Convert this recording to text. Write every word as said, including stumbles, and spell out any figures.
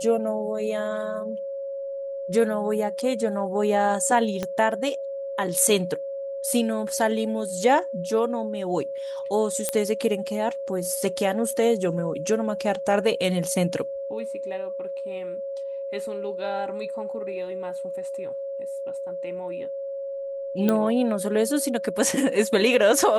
yo no voy a, yo no voy a qué, yo no voy a salir tarde al centro. Si no salimos ya, yo no me voy. O si ustedes se quieren quedar, pues se quedan ustedes, yo me voy. Yo no me voy a quedar tarde en el centro. Uy, sí, claro, porque es un lugar muy concurrido y más un festivo. Es bastante movido. Y No, no. y no solo eso, sino que pues es peligroso.